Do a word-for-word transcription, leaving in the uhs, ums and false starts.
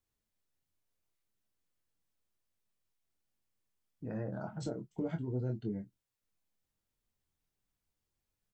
يعني حسب كل واحد وغزلته يعني.